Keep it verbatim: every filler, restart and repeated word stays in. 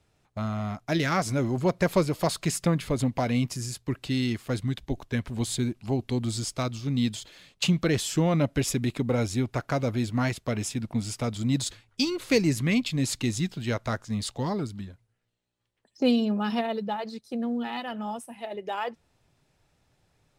Uh, aliás, né, eu vou até fazer, eu faço questão de fazer um parênteses, porque faz muito pouco tempo você voltou dos Estados Unidos. Te impressiona perceber que o Brasil está cada vez mais parecido com os Estados Unidos, infelizmente, nesse quesito de ataques em escolas, Bia? Sim, uma realidade que não era a nossa realidade.